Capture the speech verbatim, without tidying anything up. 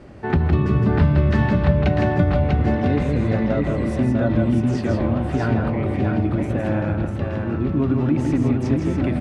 Sin dall'inizio, fianco a fianco di queste notevolissime iniziative che